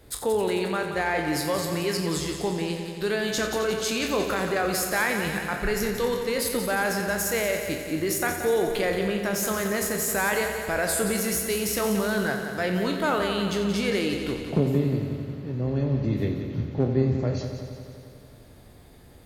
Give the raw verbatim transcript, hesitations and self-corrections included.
Com o lema "Dai-lhes vós mesmos de comer", durante a coletiva, o cardeal Steiner apresentou o texto base da C F e destacou que a alimentação é necessária para a subsistência humana, vai muito além de um direito. Comer não é um direito, comer faz